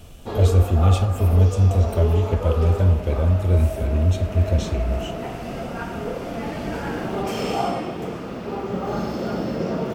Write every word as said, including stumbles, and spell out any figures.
Es defineixen formats d'intercanvi que permeten operar entre diferents aplicacions.